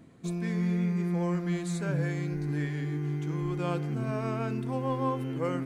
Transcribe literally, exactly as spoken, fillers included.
Speak for me saintly to that land of perfect